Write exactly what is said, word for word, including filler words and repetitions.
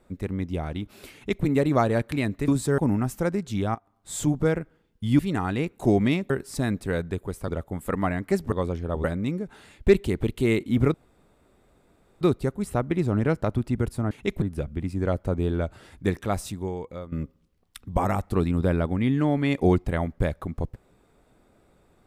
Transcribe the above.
intermediari e quindi arrivare al cliente user con una strategia super finale come centered, e questa dovrà confermare anche cosa c'è la branding. Perché? Perché i prodotti acquistabili sono in realtà tutti personali e utilizzabili. Si tratta del, del classico um, barattolo di Nutella con il nome, oltre a un pack un po' più